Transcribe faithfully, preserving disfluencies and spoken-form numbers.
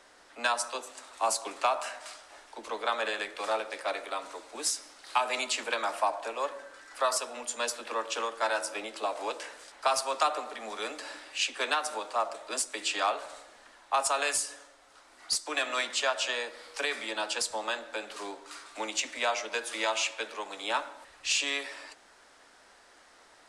Ne-ați tot ascultat cu programele electorale pe care vi le-am propus. A venit și vremea faptelor. Vreau să vă mulțumesc tuturor celor care ați venit la vot, că ați votat în primul rând și că ne-ați votat în special. Ați ales, spunem noi, ceea ce trebuie în acest moment pentru municipiul Iași, județul Iași și pentru România. Și